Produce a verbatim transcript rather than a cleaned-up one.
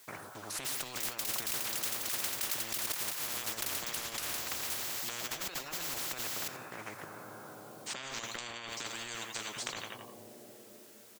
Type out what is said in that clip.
وفي ستوري بقى وكده. بحب الألعاب المختلفة يعني. فاهم أنا تغيير وكده بصراحة.